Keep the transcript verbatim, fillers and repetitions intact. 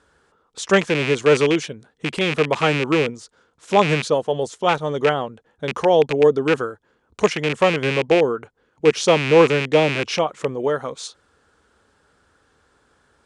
Strengthening his resolution, he came from behind the ruins, flung himself almost flat on the ground, and crawled toward the river, pushing in front of him a board, which some northern gun had shot from the warehouse.